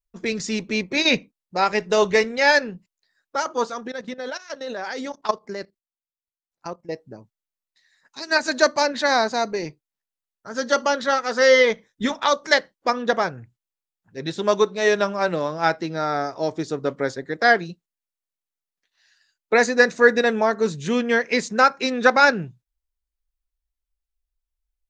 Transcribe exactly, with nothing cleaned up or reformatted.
ping C P P. Bakit daw ganyan? Tapos, ang pinaghinalaan nila ay yung outlet. Outlet daw. Ah, nasa Japan siya, sabi. Nasa Japan siya kasi yung outlet pang Japan. Jadi sumagot ngayon ng ano, ang ating uh, Office of the Press Secretary. President Ferdinand Marcos Junior is not in Japan.